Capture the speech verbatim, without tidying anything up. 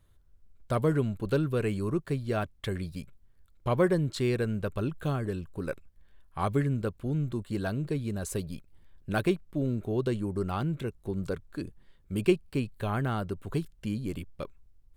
தவழும் புதல்வரை யொருகையாற் றழீஇப் பவழஞ் சேரந்த பல்காழல் குலர் அவிழ்ந்த பூந்துகி லங்கையி னசைஇ நகைப்பூங் கோதையொடு நான்ற கூந்தற்கு மிகைக்கை காணாது புகைத்தீ யெரிப்பப்